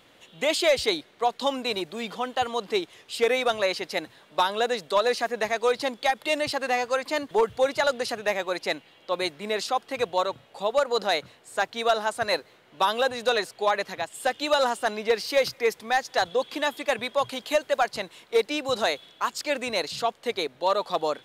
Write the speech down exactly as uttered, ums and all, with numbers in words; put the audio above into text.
দেশে এসেই প্রথম দিনই দুই ঘন্টার মধ্যেই শেরেই বাংলায় এসেছেন, বাংলাদেশ দলের সাথে দেখা করেছেন, ক্যাপ্টেনের সাথে দেখা করেছেন, বোর্ড পরিচালকদের সাথে দেখা করেছেন। তবে দিনের সব থেকে বড় খবর বোধহয় সাকিব আল হাসানের বাংলাদেশ দলের স্কোয়াডে থাকা। সাকিব আল হাসান নিজের শেষ টেস্ট ম্যাচটা দক্ষিণ আফ্রিকার বিপক্ষেই খেলতে পারছেন, এটিই বোধহয় আজকের দিনের সব থেকে বড় খবর।